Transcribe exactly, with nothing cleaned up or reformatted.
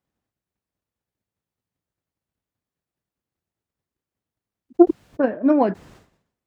对，那我